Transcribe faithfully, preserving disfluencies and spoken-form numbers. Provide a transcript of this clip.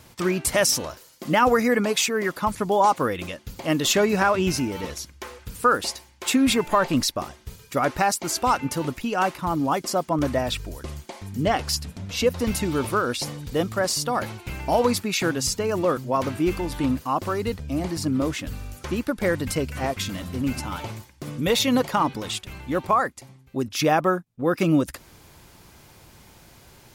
three Tesla. Now we're here to make sure you're comfortable operating it and to show you how easy it is. First, choose your parking spot. Drive past the spot until the P icon lights up on the dashboard. Next, shift into reverse, then press start. Always be sure to stay alert while the vehicle is being operated and is in motion. Be prepared to take action at any time. Mission accomplished. You're parked with Jabber, working with